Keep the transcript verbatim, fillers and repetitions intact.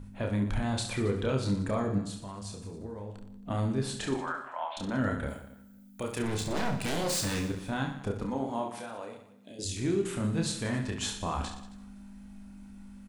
having passed through a dozen garden spots of the world on this tour across America. But there was no gainsaying the fact that the Mohawk Valley, as viewed from this vantage spot,